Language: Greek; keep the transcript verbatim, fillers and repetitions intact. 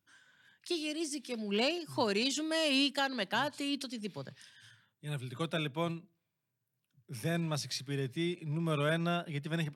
Και γυρίζει και μου λέει χωρίζουμε ή κάνουμε κάτι ή το οτιδήποτε. Η αναβλητικότητα λοιπόν δεν μας εξυπηρετεί νούμερο ένα, γιατί δεν έχει